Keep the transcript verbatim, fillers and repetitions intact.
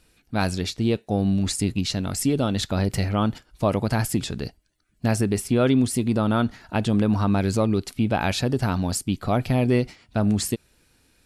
و از رشته قم موسیقی شناسی دانشگاه تهران فارغ التحصیل شده. نزد بسیاری موسیقیدانان از جمله محمد رضا لطفی و ارشد طهماسبی کار کرده و موسیقی